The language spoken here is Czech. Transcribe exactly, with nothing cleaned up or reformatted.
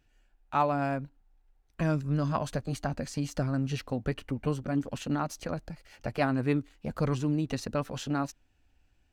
ale v mnoha ostatních státech si ji stále můžeš koupit tuto zbraň v osmnácti letech. Tak já nevím, jak rozumný ty jsi byl v osmnácti